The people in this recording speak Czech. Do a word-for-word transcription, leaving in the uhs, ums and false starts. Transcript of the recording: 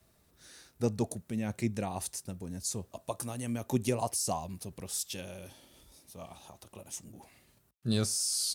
dát dokupy nějaký draft nebo něco a pak na něm jako dělat sám, to prostě, to já, já takhle nefunguji. Mně